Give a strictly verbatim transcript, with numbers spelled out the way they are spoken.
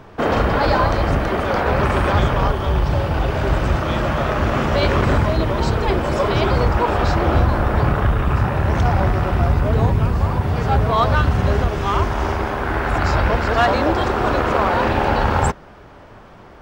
Ah ja, jetzt geht's los. Wenn du viele bist, dann haben sie das Fähnchen nicht drauf verschnitten. Ja, das hat Wargang für den Vertrag. Das ist ja dahinter der Polizei.